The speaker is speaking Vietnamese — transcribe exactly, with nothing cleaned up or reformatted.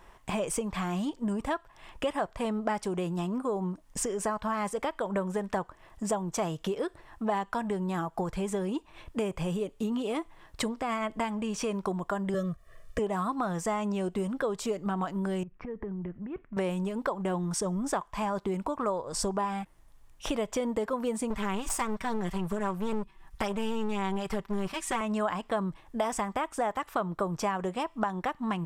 hệ sinh thái, núi thấp, kết hợp thêm ba chủ đề nhánh gồm sự giao thoa giữa các cộng đồng dân tộc, dòng chảy ký ức và con đường nhỏ của thế giới để thể hiện ý nghĩa chúng ta đang đi trên cùng một con đường. Từ đó mở ra nhiều tuyến câu chuyện mà mọi người chưa từng được biết về những cộng đồng sống dọc theo tuyến quốc lộ số ba. Khi đặt chân tới công viên sinh thái Sang Khâng ở thành phố Đào Viên, tại đây nhà nghệ thuật người khách gia Nhô Ái Cầm đã sáng tác ra tác phẩm cổng chào được ghép bằng các mảnh